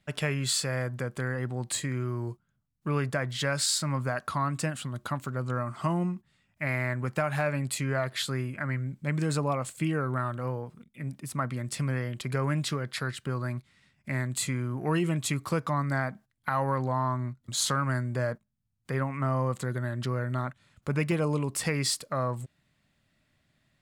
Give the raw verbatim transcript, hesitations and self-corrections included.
like how you said that they're able to really digest some of that content from the comfort of their own home and without having to actually, I mean, maybe there's a lot of fear around, oh, it might be intimidating to go into a church building and to, or even to click on that hour long sermon that they don't know if they're going to enjoy it or not, but they get a little taste of